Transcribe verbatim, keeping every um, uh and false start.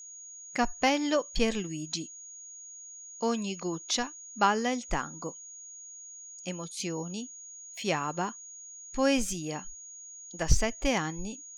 Cappello Pierluigi. Ogni goccia balla il tango. Emozioni, fiaba, poesia. Da sette anni